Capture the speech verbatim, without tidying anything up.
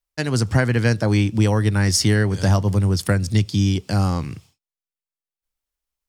And it was a private event that we we organized here with yeah. the help of one of his friends, Nikki. Um,